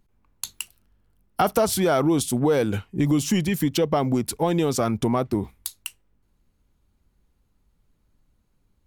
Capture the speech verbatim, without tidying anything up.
After suya roast well, e go sweet if you chop am with onions and tomato.